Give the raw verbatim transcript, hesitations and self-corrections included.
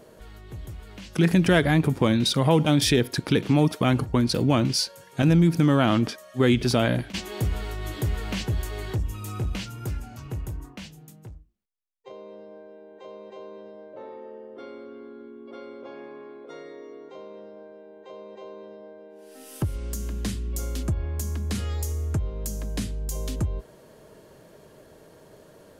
Click and drag anchor points or hold down shift to click multiple anchor points at once and then move them around where you desire.